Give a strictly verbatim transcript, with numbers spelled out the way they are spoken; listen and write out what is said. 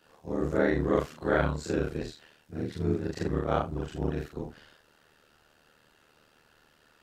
or a very rough ground surface makes moving the timber about much more difficult.